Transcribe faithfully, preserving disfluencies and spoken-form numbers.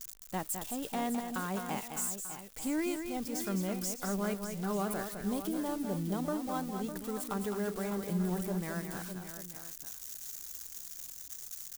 That's K N I X. Period panties from Knix are like no other, making them the number one leak-proof underwear brand in North America.